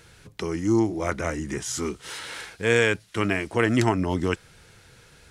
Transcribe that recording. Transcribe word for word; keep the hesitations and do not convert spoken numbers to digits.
という話題です。えー、っとねこれ日本農業